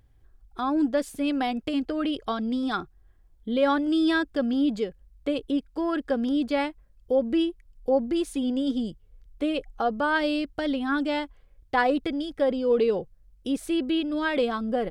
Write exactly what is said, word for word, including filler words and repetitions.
अ'ऊं दस्सें मैंटें धोड़ी औन्नी आं लेऔन्नी आं कमीज ते इक होर कमीज ऐ ओह्बी ओह्बी सीनी ही ते अबा एह् भलेआं गै टाइट निं करी ओड़ेओ इस्सी बी नुआढ़े आंह्गर